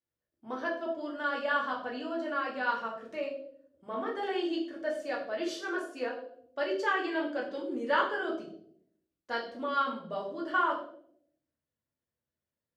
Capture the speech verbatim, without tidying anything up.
महत्त्वपूर्णायाः परियोजनायाः कृते मम दलैः कृतस्य परिश्रमस्य परिचायनं कर्तुं निराकरोति, तत् मां बहुधा